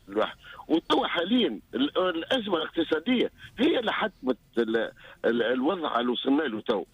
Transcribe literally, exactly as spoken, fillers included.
وتوا حاليا الازمه الاقتصاديه هي اللي حتمت الوضع اللي وصلنا له تو.